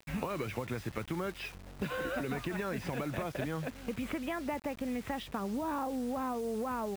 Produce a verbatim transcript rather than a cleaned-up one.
Ouais bah je crois que là c'est pas too much. Le mec est bien, il s'emballe pas, c'est bien. Et puis c'est bien d'attaquer le message par waouh, waouh, waouh.